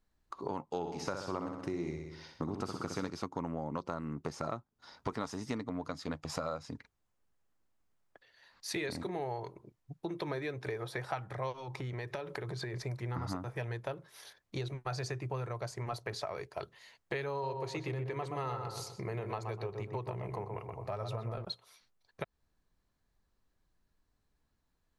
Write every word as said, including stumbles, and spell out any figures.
con- o quizás solamente me gustan sus canciones que son como no tan pesadas, porque no sé si tiene como canciones pesadas, sí. Sí, es Eh, como un punto medio entre, no sé, hard rock y metal, creo que se, se inclina más ajá. hacia el metal y es más ese tipo de rock así más pesado y tal. Pero pues sí, tienen temas más, menos más de otro tipo también, como, como, como todas las bandas.